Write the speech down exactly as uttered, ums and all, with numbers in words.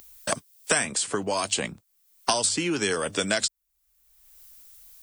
Thanks for watching. I'll see you there at the next